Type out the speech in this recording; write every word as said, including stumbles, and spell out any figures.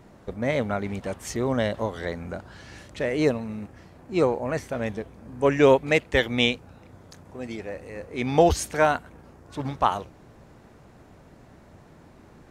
Per me è una limitazione orrenda. Cioè io, non, io onestamente voglio mettermi, come dire, in mostra su un palo.